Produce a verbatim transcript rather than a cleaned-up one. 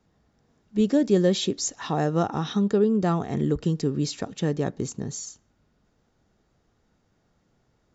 bigger dealerships however are hunkering down and looking to restructure their business